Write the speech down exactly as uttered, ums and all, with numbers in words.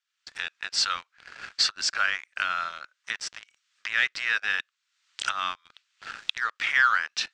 and and so so this guy, uh, it's the the idea that um, you're a parent